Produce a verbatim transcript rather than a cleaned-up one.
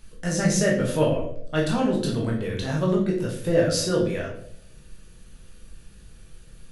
As I said before, I toddled to the window to have a look at the fair Sylvia.